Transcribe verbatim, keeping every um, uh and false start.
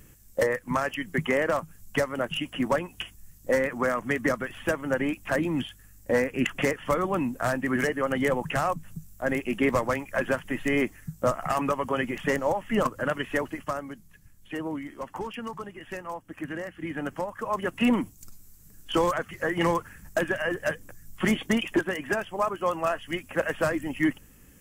uh, Majid Beguera giving a cheeky wink, uh, where maybe about seven or eight times uh, he's kept fouling, and he was ready on a yellow card, and he, he gave a wink as if to say, I'm never going to get sent off here. And every Celtic fan would say, well, you, of course you're not going to get sent off because the referee's in the pocket of your team. So, if uh, you know, is it, uh, uh, free speech, does it exist? Well, I was on last week criticising Hugh